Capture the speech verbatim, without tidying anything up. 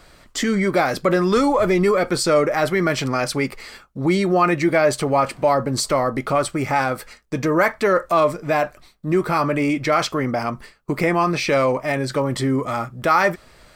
to you guys. But in lieu of a new episode, as we mentioned last week, we wanted you guys to watch Barb and Star because we have the director of that new comedy, Josh Greenbaum, who came on the show and is going to uh, dive